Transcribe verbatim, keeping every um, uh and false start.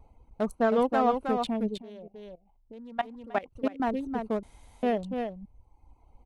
If the logo of the change there, then you might need to wait three months before the return.